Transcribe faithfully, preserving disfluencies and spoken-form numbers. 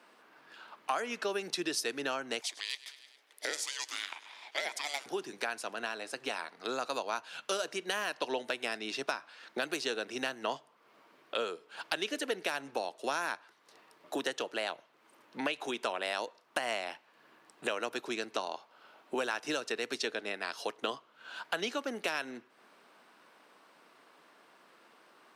Are you going to the seminar next week พูดถึงการสัมมนาอะไรสักอย่างแล้วเราก็บอกว่าเอออาทิตย์หน้าตกลงไปงานนี้ใช่ป่ะงั้นไปเจอกันที่นั่นเนาะเอออันนี้ก็จะเป็นการบอกว่ากูจะจบแล้วไม่คุยต่อแล้วแต่เดี๋ยวเราไปคุยกันต่อเวลาที่เราจะได้ไปเจอกันในอนาคตเนาะอันนี้ก็เป็นการ